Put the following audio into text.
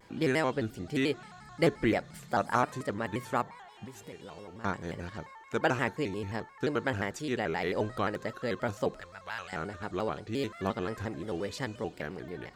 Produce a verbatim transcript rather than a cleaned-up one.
เรียกได้ว่าเป็นสิ่งที่ได้เปรียบสตาร์ทอัพที่จะมา disrupt business เรามากเลยนะครับแต่ปัญหาคืออย่างนี้ครับซึ่งเป็นปัญหาที่หลายๆองค์กรอาจจะเคยประสบกันมาบ้างแล้วนะครับระหว่างที่เรากำลังทำ innovation โปรแกรมอยู่เนี่ย